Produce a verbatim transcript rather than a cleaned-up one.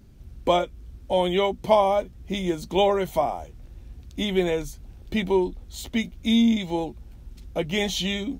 but on your part he is glorified. Even as people speak evil against you,